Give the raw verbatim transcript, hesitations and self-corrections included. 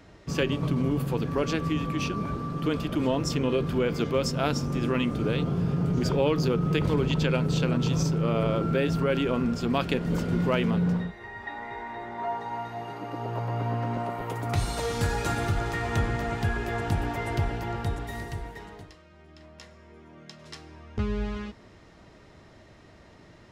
Decided to move for the project execution, twenty-two months in order to have the bus as it is running today, with all the technology challenge, challenges uh, based really on the market requirement.